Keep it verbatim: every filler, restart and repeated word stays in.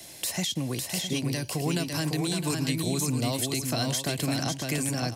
Fashion Week. Wegen der Corona-Pandemie wurden die großen Laufstegveranstaltungen abgesagt.